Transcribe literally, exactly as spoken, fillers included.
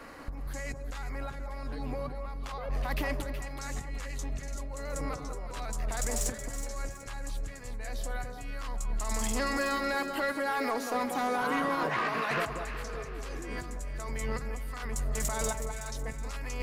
I'm crazy, got me like I'm gonna do more than my part. I can't put in my creation, get the world of my blood. I've been sipping more than I've been spinning, that's what I be on. I'm a human, I'm not perfect, I know sometimes I be wrong. I'm like, don't be running from me. If I like it, I spend money.